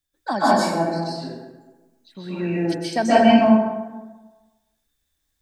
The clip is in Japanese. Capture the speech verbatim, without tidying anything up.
どんな味があるんです？そういうちっちゃめの。